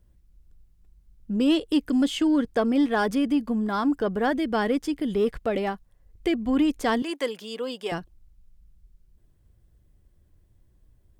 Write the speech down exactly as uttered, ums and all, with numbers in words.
में इक मश्हूर तमिल राजे दी गुमनाम कबरा दे बारे च इक लेख पढ़ेआ ते बुरी चाल्ली दलगीर होई गेआ।